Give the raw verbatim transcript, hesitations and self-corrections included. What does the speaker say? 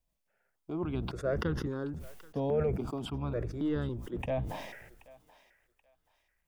¿sí? Porque tú sabes que al final todo lo que consuma energía implica